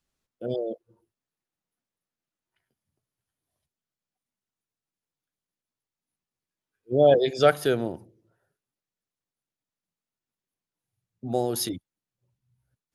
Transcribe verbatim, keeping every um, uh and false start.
Heu Ouais, exactement. Moi aussi.